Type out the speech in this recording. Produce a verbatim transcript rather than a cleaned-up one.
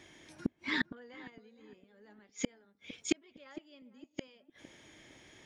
Hola Lili, hola Marcialo. Siempre que alguien dice